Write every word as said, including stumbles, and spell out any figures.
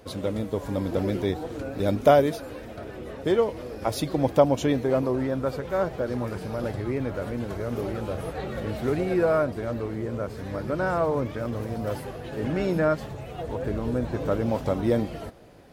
Asentamientos fundamentalmente de Antares, pero así como estamos hoy entregando viviendas acá, estaremos la semana que viene también entregando viviendas en Florida, entregando viviendas en Maldonado, entregando viviendas en Minas, posteriormente estaremos también